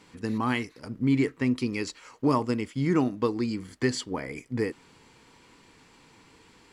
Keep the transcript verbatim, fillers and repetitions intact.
then my immediate thinking is, well, then if you don't believe this way, that